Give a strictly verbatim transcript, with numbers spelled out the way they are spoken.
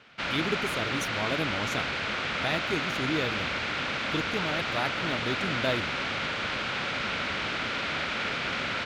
ഇവിടുത്തെ സർവീസ് വളരെ മോശമാണ്. പാക്കേജ് ശരിയായിരുന്നു, കൃത്യമായ ട്രാക്കിംഗ് അപ്ഡേറ്റും ഉണ്ടായില്ല.